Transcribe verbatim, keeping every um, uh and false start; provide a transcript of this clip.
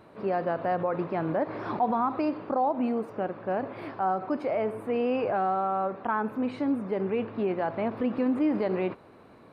किया जाता है बॉडी के अंदर, और वहाँ पे एक प्रॉब यूज़ कर कर आ, कुछ ऐसे ट्रांसमिशंस जनरेट किए जाते हैं, फ्रीक्वेंसीज जनरेट